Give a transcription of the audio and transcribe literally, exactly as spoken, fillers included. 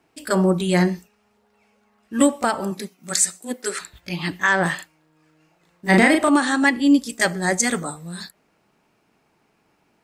kemudian lupa untuk bersekutu dengan Allah. Nah, dari pemahaman ini kita belajar bahwa